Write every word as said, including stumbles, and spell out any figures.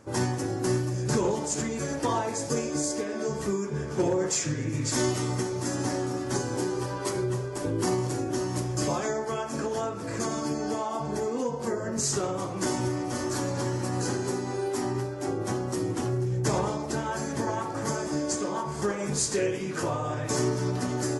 Gold Street Bikes, Fleet, Scandal, Food, or Treat. Fire Run Club, come rob, rule, burn some. Bomb time, rock crime, stop, frame, steady climb.